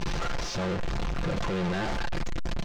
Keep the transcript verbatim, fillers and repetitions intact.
So I'm going to put in that.